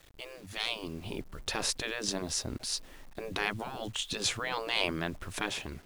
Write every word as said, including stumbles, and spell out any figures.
In vain he protested his innocence, and divulged his real name and profession.